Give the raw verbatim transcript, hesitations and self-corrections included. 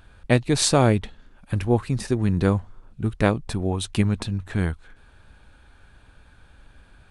Edgar sighed, and walking to the window, looked out towards Gimmerton Kirk.